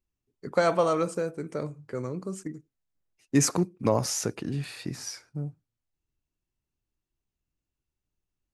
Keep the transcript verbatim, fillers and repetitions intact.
Qual é a palavra certa, então? Que eu não consigo. Escu... Nossa, que difícil.